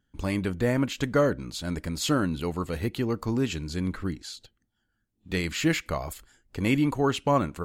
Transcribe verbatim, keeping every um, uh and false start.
complained of damage to gardens, and the concerns over vehicular collisions increased. Dave Shishkoff, Canadian correspondent for